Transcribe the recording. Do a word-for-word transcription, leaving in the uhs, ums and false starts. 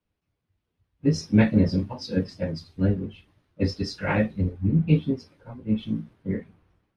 This mechanism also extends to language, as described in the communications accommodation theory.